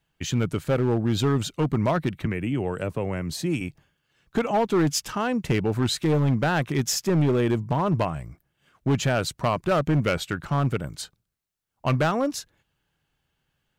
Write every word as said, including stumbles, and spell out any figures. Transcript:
that the Federal Reserve's Open Market Committee, or F O M C, could alter its timetable for scaling back its stimulative bond buying, which has propped up investor confidence. On balance,